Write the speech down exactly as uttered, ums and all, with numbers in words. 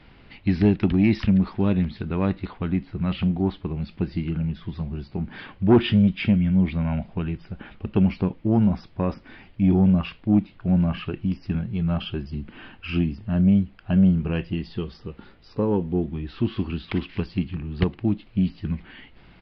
Из-за этого, если мы хвалимся, давайте хвалиться нашим Господом и Спасителем Иисусом Христом. Больше ничем не нужно нам хвалиться, потому что Он нас спас, и Он наш путь, Он наша истина и наша жизнь. Аминь. Аминь, братья и сестры. Слава Богу, Иисусу Христу Спасителю, за путь, истину